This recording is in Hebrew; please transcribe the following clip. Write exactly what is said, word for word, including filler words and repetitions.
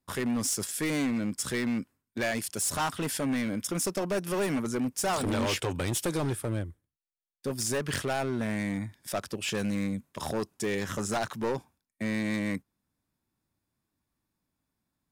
צרכים נוספים, הם צריכים להעיף את הסכך לפעמים, הם צריכים לעשות הרבה דברים, אבל זה מוצר. צריכים לראות טוב באינסטגרם לפעמים. טוב, זה בכלל uh, פקטור שאני פחות uh, חזק בו. Uh,